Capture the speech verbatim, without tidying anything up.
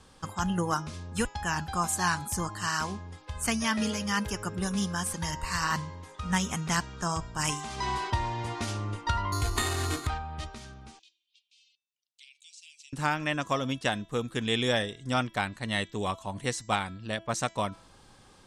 นครหลวงหยุดการก่อสร้างชั่วคราวสยามมีรายงานเกี่ยวกับเรื่องนี้มาเสนอทานในอันดับต่อไปทางในนครหลวงเวียงจันทน์เพิ่มขึ้นเรื่อยๆย้อนการขยายตัวของเทศบาลและประชากร